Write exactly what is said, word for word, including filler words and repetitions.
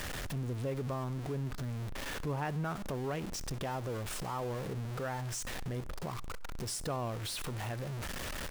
and the vagabond Gwynplaine, who had not the right to gather a flower in the grass, may pluck the stars from heaven.